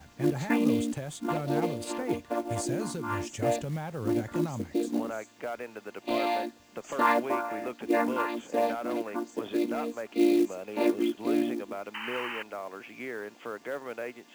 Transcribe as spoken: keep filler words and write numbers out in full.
and to have those tests done out of state. He says it was just a matter of economics. When I got into the department, the first week we looked at the books, and not only was it not making any money, it was losing about a million dollars a year. And for a government agency